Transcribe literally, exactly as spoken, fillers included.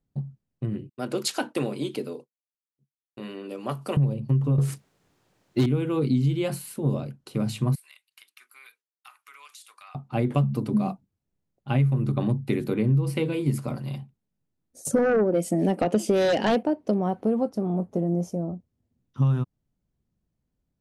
うん。まあ、どっち買ってもいいけど、うん、でも Mac の方が本当、いろいろいじりやすそうな気はしますね。結局、Apple Watch とか iPad とか iPhone とか持ってると連動性がいいですからね。そうですね。なんか私 iPad も Apple Watch も持ってるんですよ。はい。